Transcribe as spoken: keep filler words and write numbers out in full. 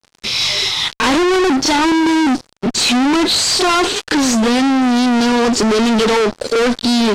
I don't want to download too much stuff, because then, you know, it's gonna get all quirky